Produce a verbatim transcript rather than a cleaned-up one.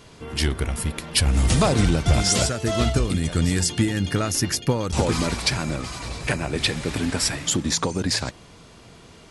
Geographic Channel. Barilla Pasta. Indossate i guantoni con E S P N Classic Sport. Hallmark Channel, canale centotrentasei su Discovery Site.